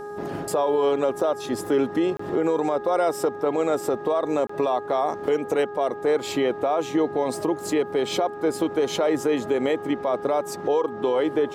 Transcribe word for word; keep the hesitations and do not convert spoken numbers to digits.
S-au înălțat și stâlpii. În următoarea săptămână se toarnă placa între parter și etaj. E o construcție pe șapte sute șaizeci de metri pătrați ori doi, deci